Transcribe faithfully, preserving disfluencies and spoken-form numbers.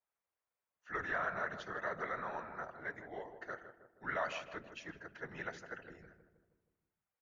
Floriana riceverà dalla nonna, Lady Walker, un lascito di circa tremila sterline.